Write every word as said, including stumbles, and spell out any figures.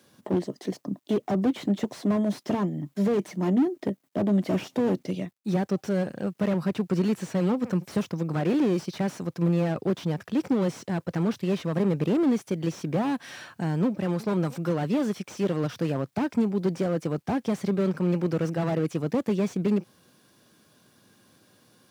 пользовательском. И обычно человеку самому странно в эти моменты подумать, а что это я? Я тут э, прям хочу поделиться своим опытом. Все, что вы говорили, сейчас вот мне очень откликнулось, потому что я еще во время беременности для себя, э, ну, прям условно в голове зафиксировала, что я вот так не буду делать, и вот так я с ребенком не буду разговаривать, и вот это я себе не